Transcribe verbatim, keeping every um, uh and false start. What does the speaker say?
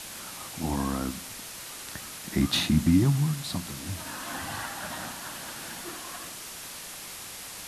or a H E B award, something.